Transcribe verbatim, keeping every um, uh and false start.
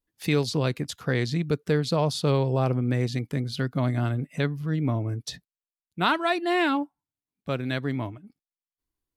feels like it's crazy, but there's also a lot of amazing things that are going on in every moment. Not right now, but in every moment.